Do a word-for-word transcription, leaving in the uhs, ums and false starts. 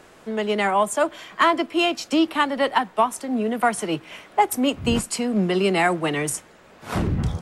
millionaire also, and a PhD candidate at Boston University. Let's meet these two millionaire winners.